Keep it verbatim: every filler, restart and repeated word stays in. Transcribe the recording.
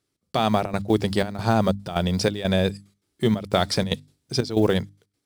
päämääränä kuitenkin aina häämöttää, niin se lienee ymmärtääkseni se suurin